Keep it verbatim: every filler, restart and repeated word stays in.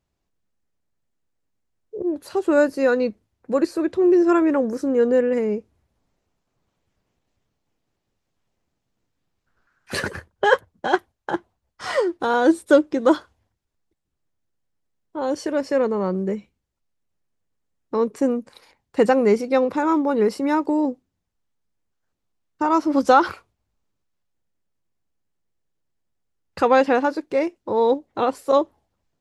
음, 사줘야지. 아니, 머릿속이 텅 빈 사람이랑 무슨 연애를 해. 아, 진짜 웃기다. 아, 싫어, 싫어. 난 안 돼. 아무튼, 대장 내시경 팔만 번 열심히 하고, 살아서 보자. 가발 잘 사줄게. 어, 알았어.